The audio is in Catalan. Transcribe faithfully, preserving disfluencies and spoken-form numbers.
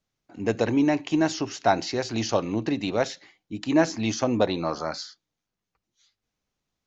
determina quines substàncies li són nutritives i quines li són verinoses.